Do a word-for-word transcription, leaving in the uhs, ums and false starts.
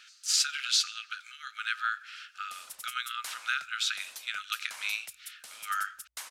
consider just a little bit more whenever uh, going on from that, or say, you know, look at me, or